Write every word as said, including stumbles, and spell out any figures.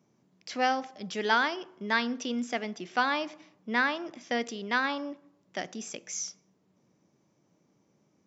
twelve July nineteen seventy five, nine thirty nine thirty six